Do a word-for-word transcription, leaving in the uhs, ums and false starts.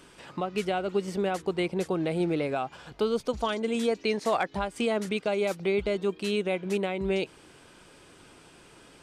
बाकी ज़्यादा कुछ इसमें आपको देखने को नहीं मिलेगा। तो दोस्तों फाइनली ये तीन सौ अट्ठासी एम बी का ये अपडेट है जो कि रेडमी नाइन में